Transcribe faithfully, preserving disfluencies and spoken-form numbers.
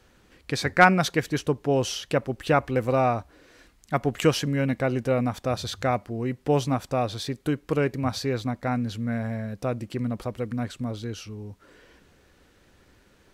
και σε κάνει να σκεφτείς το πώς και από ποια πλευρά, από ποιο σημείο είναι καλύτερα να φτάσεις κάπου ή πώς να φτάσεις ή τι προετοιμασίες να κάνεις με τα αντικείμενα που θα πρέπει να έχεις μαζί σου.